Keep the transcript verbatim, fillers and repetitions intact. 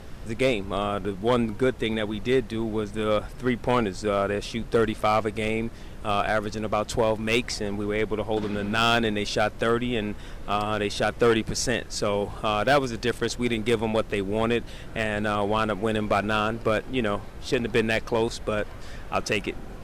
the game. Uh, the one good thing that we did do was the three-pointers. Uh, they shoot thirty-five a game, uh, averaging about twelve makes, and we were able to hold them to nine, and they shot thirty, and uh, they shot thirty percent. So uh, that was the difference. We didn't give them what they wanted and uh, wound up winning by nine, but, you know, shouldn't have been that close, but I'll take it.